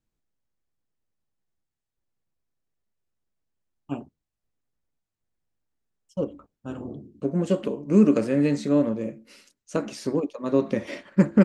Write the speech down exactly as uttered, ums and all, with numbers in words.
はい。そうですか。なるほど。僕もちょっとルールが全然違うので、さっきすごい戸惑って。